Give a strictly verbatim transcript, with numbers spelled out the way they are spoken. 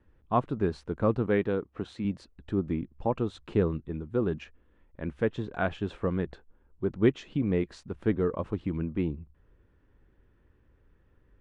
After this, the cultivator proceeds to the potter's kiln in the village, and fetches ashes from it, with which he makes the figure of a human being.